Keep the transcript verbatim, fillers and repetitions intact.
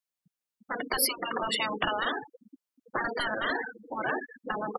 அடுத்த simple crochet விட்டுருங்க. அடுத்ததுல ஒரு double